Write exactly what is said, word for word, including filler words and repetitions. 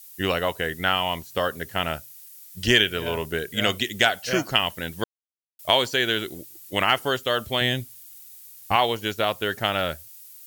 you're like, okay, now I'm starting to kind of get it a yeah. little bit. You yeah. know, get, got true yeah. confidence. I always say there's when I first started playing, I was just out there kind of